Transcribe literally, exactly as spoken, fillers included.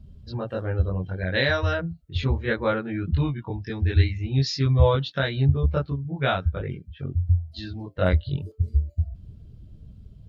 Fiz uma taverna da Nona Tagarela. Deixa eu ver agora no YouTube, como tem um delayzinho, se o meu áudio está indo ou está tudo bugado. Peraí, deixa eu desmutar aqui.